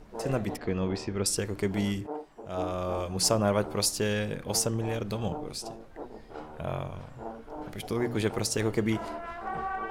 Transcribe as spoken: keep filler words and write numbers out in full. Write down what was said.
cena bitcoinov by si proste ako keby uh, musel narvať proste osem miliárd domov proste. Uh, to logiku, že proste ako keby